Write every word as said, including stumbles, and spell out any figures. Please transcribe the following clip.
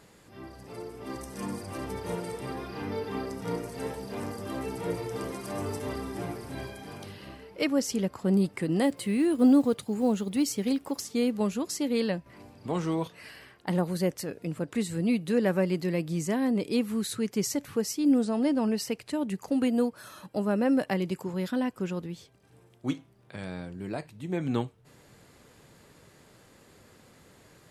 Et voici la chronique Nature. Nous retrouvons aujourd'hui Cyril Coursier. Bonjour Cyril. Bonjour. Alors vous êtes une fois de plus venu de la vallée de la Guisane et vous souhaitez cette fois-ci nous emmener dans le secteur du Combéno. On va même aller découvrir un lac aujourd'hui. Oui, euh, le lac du même nom.